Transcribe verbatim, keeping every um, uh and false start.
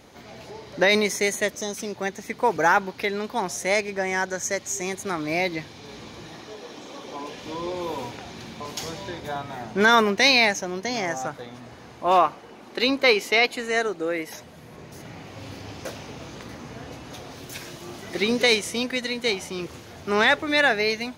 Da N C setecentos e cinquenta ficou brabo, porque ele não consegue ganhar da setecentos na média. Faltou, faltou chegar na... Não, não tem essa, não tem ah, essa. Tem. Ó, trinta e sete zero dois. trinta e cinco e trinta e cinco. Não é a primeira vez, hein?